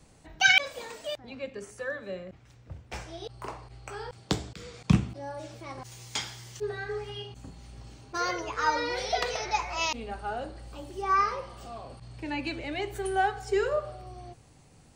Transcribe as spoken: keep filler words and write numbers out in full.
You get to serve it. Mommy, Mommy, I'll leave you the egg. You need a hug? Yeah. Oh. Can I give Emmett some love too?